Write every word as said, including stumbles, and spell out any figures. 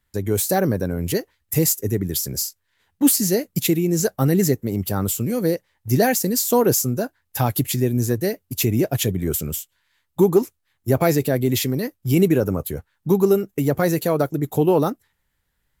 göstermeden önce test edebilirsiniz. Bu size içeriğinizi analiz etme imkanı sunuyor ve dilerseniz sonrasında takipçilerinize de içeriği açabiliyorsunuz. Google, yapay zeka gelişimine yeni bir adım atıyor. Google'ın yapay zeka odaklı bir kolu olan